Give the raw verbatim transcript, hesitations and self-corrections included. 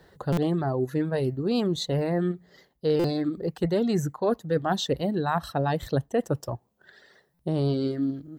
מוכרים האהובים והידועים שהם כדי לזכות במה שאין לך עלייך לתת אותו.